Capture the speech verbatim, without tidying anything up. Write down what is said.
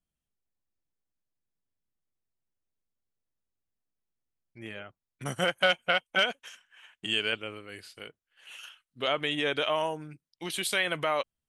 Yeah. Yeah, that doesn't make sense. But I mean, yeah, the um what you're saying about